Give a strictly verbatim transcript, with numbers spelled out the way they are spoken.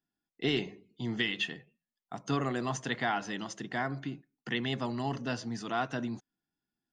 E, invece, attorno alle nostre case e ai nostri campi premeva un'orda smisurata d'inferni.